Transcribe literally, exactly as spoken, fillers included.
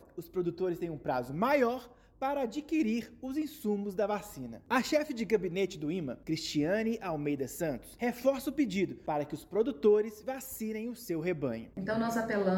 Os produtores têm um prazo maior para adquirir os insumos da vacina. A chefe de gabinete do I M A, Cristiane Almeida Santos, reforça o pedido para que os produtores vacinem o seu rebanho. Então nós apelamos